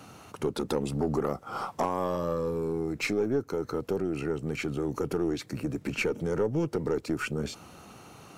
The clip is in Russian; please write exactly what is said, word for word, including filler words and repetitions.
кто-то там с бугра, а человека, который уже, значит, у которого есть какие-то печатные работы, обратившись на